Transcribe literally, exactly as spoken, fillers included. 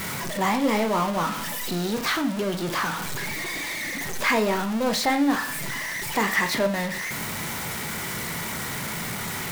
来来往往，一趟又一趟。太阳落山了，大卡车们